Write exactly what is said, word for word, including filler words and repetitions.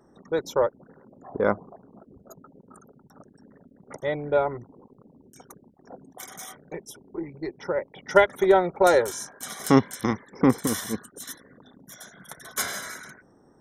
That's right. Yeah. And um, that's where you get trapped. Trapped for young players.